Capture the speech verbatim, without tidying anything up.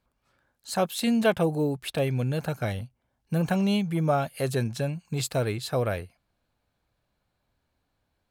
साबसिन जाथावगौ फिथाय मोननो थाखाय नोंथांनि बीमा एजेन्टजों निस्थारै सावराय।